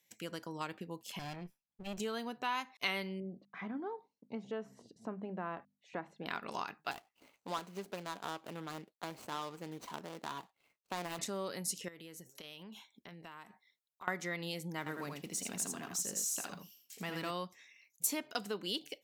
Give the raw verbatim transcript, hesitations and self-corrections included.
I feel like a lot of people can be dealing with that. And I don't know. It's just something that stressed me out a lot. But I want to just bring that up and remind ourselves and each other that financial insecurity is a thing and that our journey is never, never going to be the same as someone else's. So my little tip of the week,